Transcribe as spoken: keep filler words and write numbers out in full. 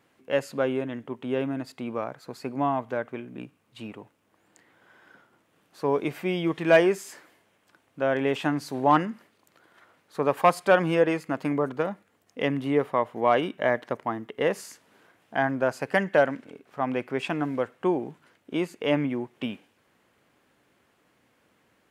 S by n into T I minus T bar. So, sigma of that will be zero. So, if we utilize the relations one, so the first term here is nothing but the M G F of y at the point S, and the second term from the equation number two is M U T.